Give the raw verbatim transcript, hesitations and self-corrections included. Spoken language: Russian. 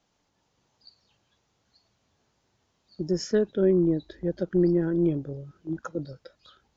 dc той нет я так меня не было никогда так